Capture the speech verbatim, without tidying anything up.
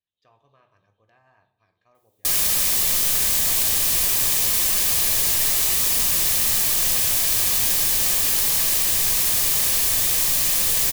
จองเข้ามาผ่าน Agoda ผ่านเข้าระบบอย่าง